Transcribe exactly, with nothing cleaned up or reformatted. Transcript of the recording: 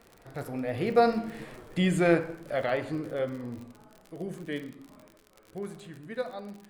Personenerhebern. Diese erreichen, ähm, rufen den positiven wieder an,